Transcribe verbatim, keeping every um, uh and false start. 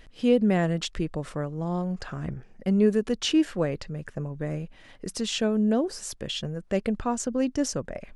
He had managed people for a long time and knew that the chief way to make them obey is to show no suspicion that they can possibly disobey.